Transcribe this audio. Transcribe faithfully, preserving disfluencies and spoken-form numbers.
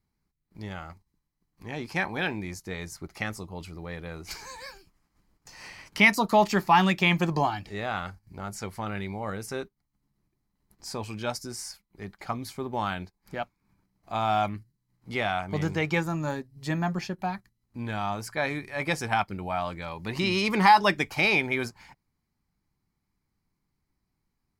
Yeah. Yeah, you can't win in these days with cancel culture the way it is. Cancel culture finally came for the blind. Yeah, not so fun anymore, is it? Social justice, it comes for the blind. Yep. Um, yeah, I mean... Well, did they give them the gym membership back? No, this guy, I guess it happened a while ago. But he even had, like, the cane. He was...